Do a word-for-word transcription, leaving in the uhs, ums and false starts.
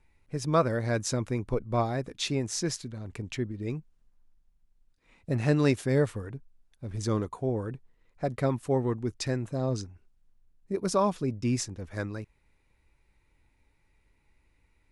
His mother had something put by that she insisted on contributing, and Henley Fairford, of his own accord, had come forward with ten thousand. It was awfully decent of Henley.